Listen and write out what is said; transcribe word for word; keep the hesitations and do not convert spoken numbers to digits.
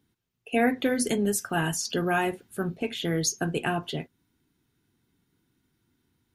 Characters in this class derive from pictures of the object.